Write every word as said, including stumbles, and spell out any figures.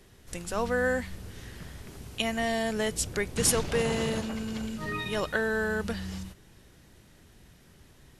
things over. Anna, let's break this open. Yellow herb.